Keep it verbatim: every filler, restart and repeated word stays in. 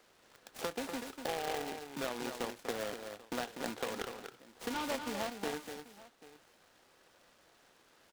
So this is all values of the left encoder. So now that we have this,